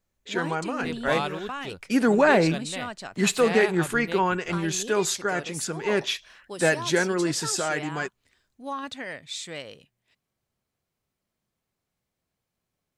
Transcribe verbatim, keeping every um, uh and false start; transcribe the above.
share my mind, right? Either way, you're still getting your freak on and you're still scratching some itch that generally society might. Water, 水